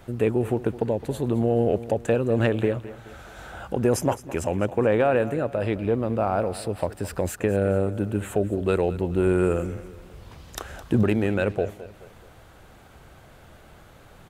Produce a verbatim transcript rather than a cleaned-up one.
Det går fort ut på dato, så du må oppdatere den hele tiden. Og det å snakke sammen med kollegaer er en ting at det er hyggelig, men det er også faktisk ganske, du, du får gode råd, og du, du blir mye mer på.